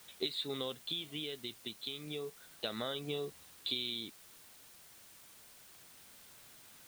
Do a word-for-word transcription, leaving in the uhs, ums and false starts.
Es una orquídea de pequeño tamaño que